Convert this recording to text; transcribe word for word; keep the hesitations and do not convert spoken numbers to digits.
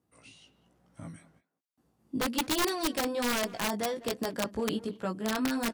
Amen. Dagiti nang iganyo nga ad-adal ket nagapu iti programa nga